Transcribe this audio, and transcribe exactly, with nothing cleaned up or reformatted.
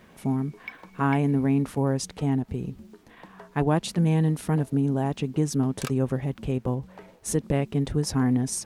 platform high in the rainforest canopy. I watch the man in front of me latch a gizmo to the overhead cable, sit back into his harness,